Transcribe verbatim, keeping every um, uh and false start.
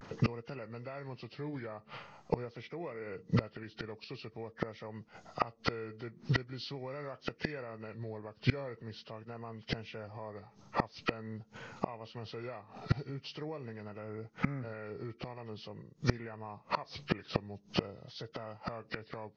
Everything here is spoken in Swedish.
dåligt heller. Men däremot så tror jag, och jag förstår där till viss del också supportrar som att det, det blir svårare att acceptera när målvakt gör ett misstag när man kanske har haft en, ja, vad ska man säga, utstrålningen eller mm. eh, uttalanden som William har haft liksom, mot att eh, sätta högre krav